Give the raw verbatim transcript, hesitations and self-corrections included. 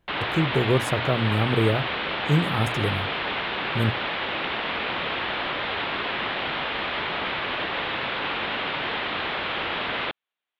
ᱞᱟᱹᱠᱛᱤ ᱰᱚᱜᱚᱨ ᱥᱟᱠᱟᱢ ᱧᱟᱢ ᱨᱮᱭᱟᱜ ᱤᱧ ᱟᱸᱥ ᱞᱮᱱᱟ, ᱢᱮᱱᱠᱷᱟᱱ